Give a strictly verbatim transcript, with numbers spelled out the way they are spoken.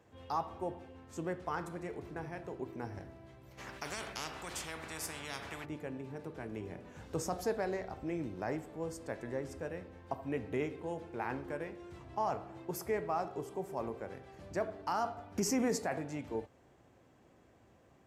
आपको सुबह पाँच बजे उठना है तो उठना है। अगर आपको छः बजे से ये एक्टिविटी करनी है तो करनी है। तो सबसे पहले अपनी लाइफ को स्ट्रेटेजाइज करें, अपने डे को प्लान करें और उसके बाद उसको फॉलो करें। जब आप किसी भी स्ट्रैटेजी को